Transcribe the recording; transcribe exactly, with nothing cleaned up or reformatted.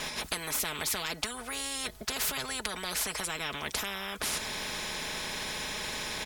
in the summer. So I do read differently, but mostly because I got more time.